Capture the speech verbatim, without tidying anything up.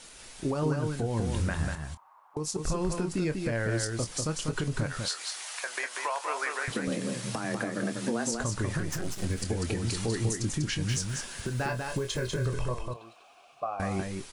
well-informed man will suppose that the affairs of such a Confederacy can be properly regulated by a government less comprehensive in its organs or institutions than that which has been proposed by